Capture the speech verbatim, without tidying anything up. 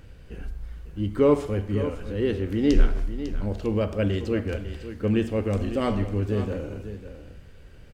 ils coffrent et puis euh, ça y est, c'est fini là. On retrouve après les trucs, euh, comme les trois quarts du temps, du côté de,